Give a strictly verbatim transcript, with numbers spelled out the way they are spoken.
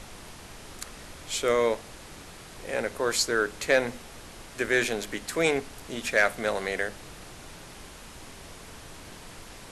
So, and of course there are ten divisions between each half millimeter.